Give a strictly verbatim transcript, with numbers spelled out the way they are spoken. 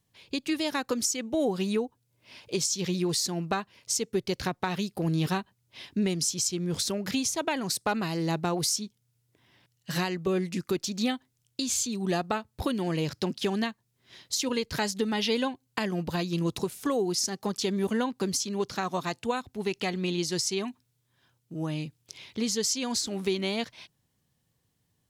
Et tu verras comme c'est beau, Rio. Et si Rio s'en bat, c'est peut-être à Paris qu'on ira. Même si ces murs sont gris, ça balance pas mal là-bas aussi. Ras-le-bol du quotidien, ici ou là-bas, prenons l'air tant qu'il y en a. Sur les traces de Magellan, allons brailler notre flot au cinquantième hurlant comme si notre art oratoire pouvait calmer les océans. Ouais, les océans sont vénères